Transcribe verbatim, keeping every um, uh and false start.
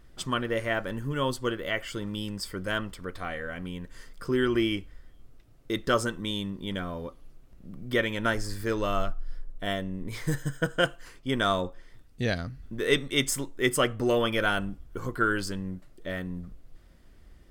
much money they have, and who knows what it actually means for them to retire. I mean, clearly it doesn't mean, you know, getting a nice villa and, you know, yeah, it, it's it's like blowing it on hookers and and